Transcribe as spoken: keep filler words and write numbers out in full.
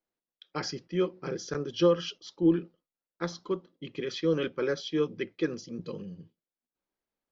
Asistió al Saint George's School, Ascot y creció en el Palacio de Kensington.